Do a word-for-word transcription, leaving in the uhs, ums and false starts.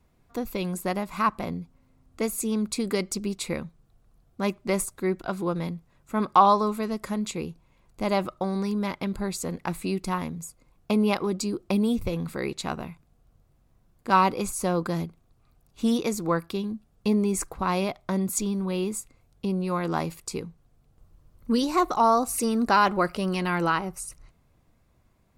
the things that have happened that seem too good to be true, like this group of women from all over the country that have only met in person a few times and yet would do anything for each other. God is so good. He is working in these quiet, unseen ways in your life too. We have all seen God working in our lives.